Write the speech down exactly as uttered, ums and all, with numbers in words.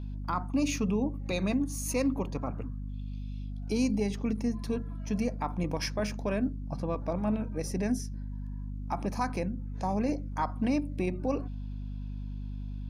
আপনি শুধু payment send করতে পারবেন। এই দেশগুলিতে যদি আপনি বসবাস করেন অথবা পার্মানেন্ট রেসিডেন্স আপনি থাকেন, তাহলে আপনি পেপল